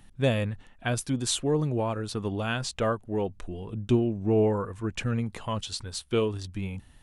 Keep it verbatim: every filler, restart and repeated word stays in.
Then, as through the swirling waters of the last dark whirlpool, a dull roar of returning consciousness filled his being.